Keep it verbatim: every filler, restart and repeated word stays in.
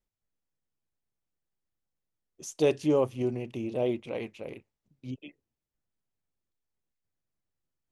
Statue of unity, right right right. ये